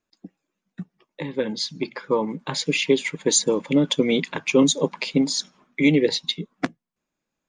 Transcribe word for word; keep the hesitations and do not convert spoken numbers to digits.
Evans became Associate Professor of Anatomy at Johns Hopkins University.